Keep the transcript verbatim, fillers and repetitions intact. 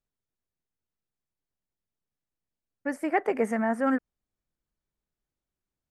Pues fíjate que se me hace un